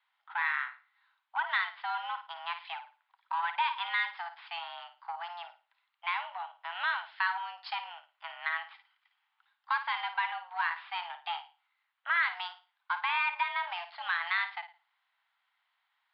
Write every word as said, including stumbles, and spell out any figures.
Kwa. Onanto no nyafia. Oda enanto te ko wanyim. Na mbo mma mfa wo nchen nnant. Kwata ne ba no bu ase no de. Maami, obaya da na metu ma nanto.